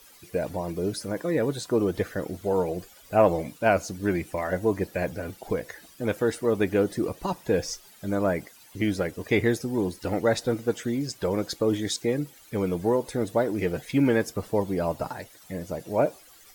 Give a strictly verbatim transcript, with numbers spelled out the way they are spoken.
that bond boost. I'm like, oh yeah, we'll just go to a different world. That'll, that's really far. We'll get that done quick. In the first world, they go to Apoptis, and they're like, he was like, okay, here's the rules. Don't rest under the trees. Don't expose your skin. And when the world turns white, we have a few minutes before we all die. And it's like, what?